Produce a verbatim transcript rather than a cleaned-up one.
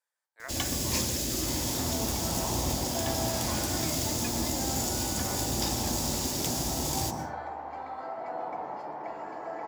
Grazie.